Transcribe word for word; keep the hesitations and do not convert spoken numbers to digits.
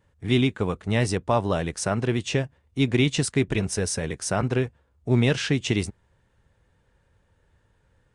великого князя Павла Александровича и греческой принцессы Александры, умершей через